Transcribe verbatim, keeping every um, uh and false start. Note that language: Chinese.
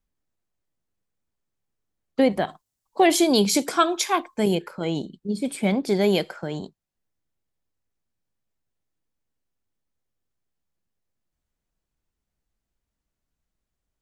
对的，或者是你是 contract 的也可以，你是全职的也可以。